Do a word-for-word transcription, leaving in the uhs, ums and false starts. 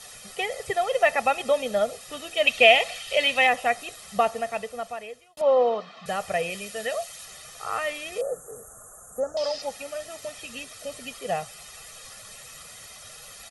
Porque senão ele vai acabar me dominando. Tudo que ele quer, ele vai achar que bater na cabeça na parede e eu vou dar pra ele, entendeu? Aí demorou um pouquinho, mas eu consegui, consegui tirar.